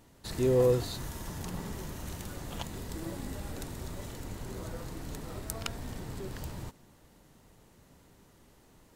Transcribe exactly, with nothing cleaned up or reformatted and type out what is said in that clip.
Skills.